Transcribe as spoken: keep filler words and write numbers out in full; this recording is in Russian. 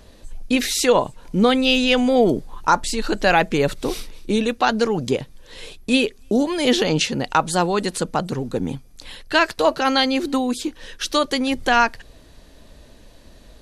И все. Но не ему, а психотерапевту или подруге. И умные женщины обзаводятся подругами. Как только она не в духе, что-то не так,